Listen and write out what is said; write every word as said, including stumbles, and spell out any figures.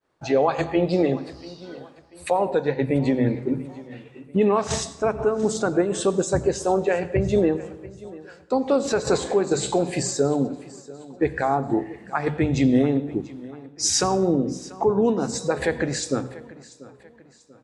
É o arrependimento, falta de arrependimento. Né? E nós tratamos também sobre essa questão de arrependimento. Então todas essas coisas, confissão, pecado, arrependimento, são colunas da fé cristã.